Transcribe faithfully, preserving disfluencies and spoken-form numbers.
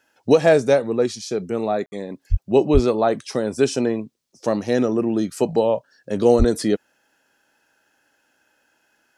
What has that relationship been like, and what was it like transitioning from handling Little League football and going into your